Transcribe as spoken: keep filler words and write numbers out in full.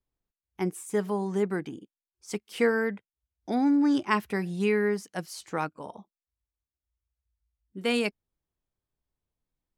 and civil liberty, secured only after years of struggle. They